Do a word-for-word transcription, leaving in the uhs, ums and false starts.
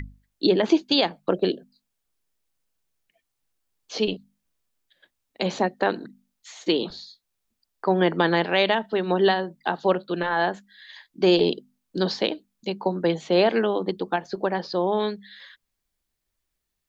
Y él asistía, porque sí, exactamente, sí. Con Hermana Herrera fuimos las afortunadas de, no sé, de convencerlo, de tocar su corazón.